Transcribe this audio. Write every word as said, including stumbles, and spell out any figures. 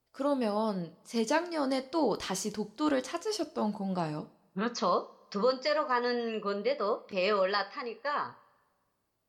그러면 재작년에 또 다시 독도를 찾으셨던 건가요? 그렇죠. 두 번째로 가는 건데도 배에 올라타니까